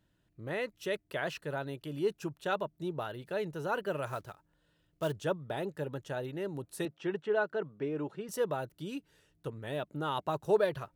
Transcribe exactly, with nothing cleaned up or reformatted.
मैं cheque cash कराने के लिए चुपचाप अपनी बारी का इंतज़ार कर रहा था, पर जब बैंक कर्मचारी ने मुझसे चिड़चिड़ा कर बेरुखी से बात की तो मैं अपना आपा खो बैठा।